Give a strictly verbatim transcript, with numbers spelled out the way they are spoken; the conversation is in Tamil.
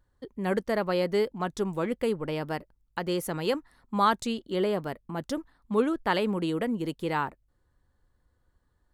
நடுத்தர வயது மற்றும் வழுக்கை உடையவர், அதே சமயம் மார்ட்டி இளையவர் மற்றும் முழு தலைமுடியுடன் இருக்கிறார்.